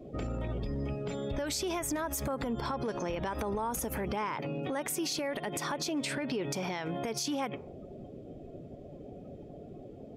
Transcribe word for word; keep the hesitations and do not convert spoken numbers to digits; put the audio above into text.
Though she has not spoken publicly about the loss of her dad, Lexi shared a touching tribute to him that she had